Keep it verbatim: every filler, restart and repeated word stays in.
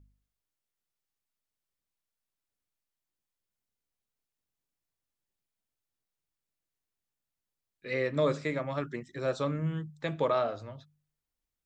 Eh, no, es que digamos al principio, o sea, son temporadas, ¿no?